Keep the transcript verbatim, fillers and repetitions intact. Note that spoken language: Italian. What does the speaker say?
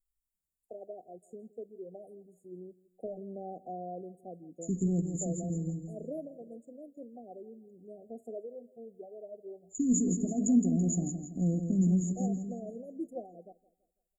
strada al centro di Roma in vicini con eh, l'Infradito. Sì, credo, sì, a Roma non c'è neanche il mare, quindi posso capire un Puglia, però a Roma. Sì, sì, perché la gente non lo sa. Eh, quindi non si eh, no, non è abituata.